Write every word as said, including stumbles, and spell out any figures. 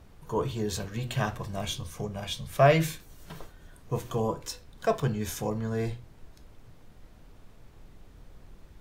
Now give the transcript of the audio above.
got here is a recap of National four, National five. We've got a couple of new formulae.